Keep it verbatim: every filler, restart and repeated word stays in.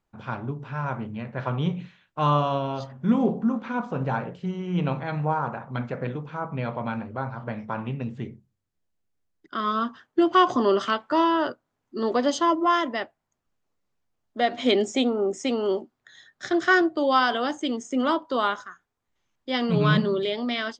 ผ่านรูปภาพอย่างเงี้ยแต่คราวนี้เอ่อรูปรูปภาพส่วนใหญ่ที่น้องแอมวาดอ่ะมันจะเป็นรูปภาพแนวประมาณไหนบ้างครับแบ่งปันนิดนึงสิอ๋อรูปภาพของหนูนะคะก็หนูก็จะชอบวาดแบบแบบเห็นสิ่งสิ่งข้างๆตัวหรือว่าสิ่งสิ่งรอบตัวค่ะอย่างหนูอือหืออ่ะหนูเลี้ยงแมวใช่